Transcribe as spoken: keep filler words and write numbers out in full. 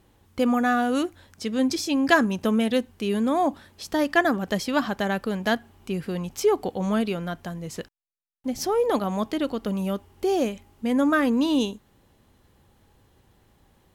てもらう、自分自身が認めるっていうのをしたいから私は働くんだっていうふうに強く思えるようになったんです。で、そういうのが持てることによって目の前に